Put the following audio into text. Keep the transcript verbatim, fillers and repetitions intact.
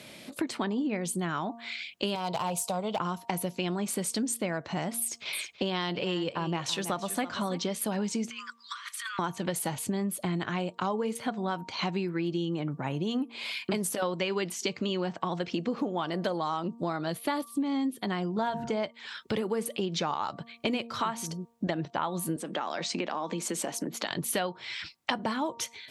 for twenty years now. And I started off as a family systems therapist and a, a master's level psychologist. So I was using lots and lots of assessments, and I always have loved heavy reading and writing. And so they would stick me with all the people who wanted the long form assessments, and I loved it, but it was a job and it cost them thousands of dollars to get all these assessments done. So about